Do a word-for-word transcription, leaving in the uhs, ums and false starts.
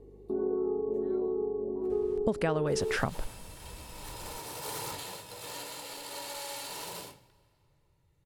Wolf Galloway's a Trump.